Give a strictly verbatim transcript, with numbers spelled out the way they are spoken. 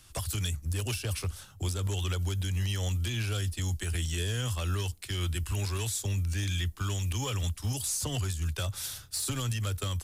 Parthenay. Des recherches aux abords de la boîte de nuit ont déjà été opérées hier, alors que des plongeurs sondaient les plans d'eau alentour sans résultat. Ce lundi matin,